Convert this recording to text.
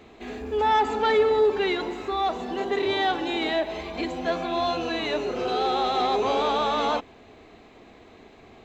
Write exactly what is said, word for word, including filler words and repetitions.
Нас баюкают сосны древние и стозвонные фразы.